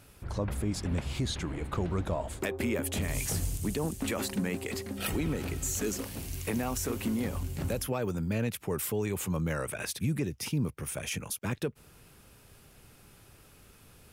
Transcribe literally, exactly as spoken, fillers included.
club face in the history of Cobra Golf. At P F Chang's, we don't just make it, we make it sizzle. And now so can you. That's why with a managed portfolio from Amerivest, you get a team of professionals backed up